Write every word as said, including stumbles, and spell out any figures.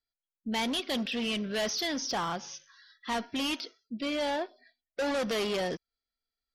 Many country and western stars have played there over the years.